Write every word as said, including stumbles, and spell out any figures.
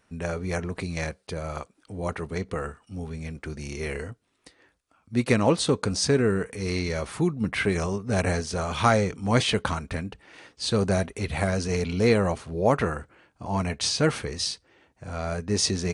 and uh, we are looking at uh, water vapor moving into the air. We can also consider a uh, food material that has a high moisture content so that it has a layer of water on its surface. Uh, this is a